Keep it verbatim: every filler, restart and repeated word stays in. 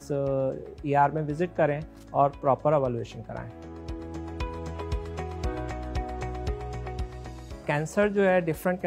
E R में visit करें और प्रॉपर एवल्यूएशन कराएं। कैंसर जो है डिफरेंट